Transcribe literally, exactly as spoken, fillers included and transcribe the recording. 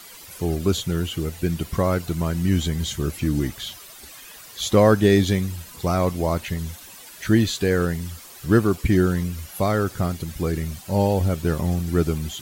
full of listeners who have been deprived of my musings for a few weeks. Stargazing, cloud watching, tree staring, river peering, fire contemplating, all have their own rhythms